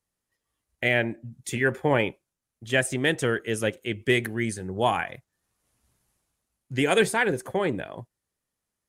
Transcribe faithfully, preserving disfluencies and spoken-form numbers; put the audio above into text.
And to your point, Jesse Minter is like a big reason why. The other side of this coin, though,